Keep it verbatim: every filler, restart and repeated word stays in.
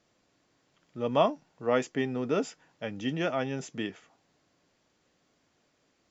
Lemang Rice Pin Noodles and Ginger Onions Beef